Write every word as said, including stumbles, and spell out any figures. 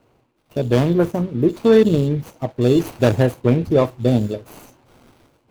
A danglesan literally means a place that has plenty of dangles.